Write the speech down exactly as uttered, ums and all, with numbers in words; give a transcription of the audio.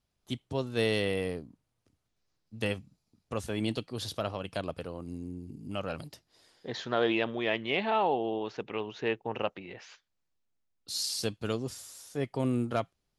tipo de, de procedimiento que usas para fabricarla, pero no realmente. ¿Es una bebida muy añeja o se produce con rapidez? Se produce con rapidez.